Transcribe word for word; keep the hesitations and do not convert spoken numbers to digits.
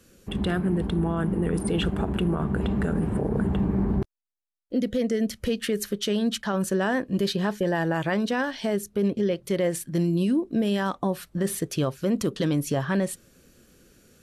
to dampen the demand in the residential property market going forward. Independent Patriots for Change councillor Ndeshihafela Laranja has been elected as the new mayor of the city of Windhoek. Clemencia Hannes.